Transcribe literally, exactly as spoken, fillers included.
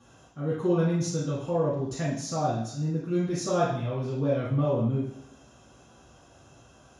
I recall an instant of horrible, tense silence, and in the gloom beside me I was aware of Moa moving.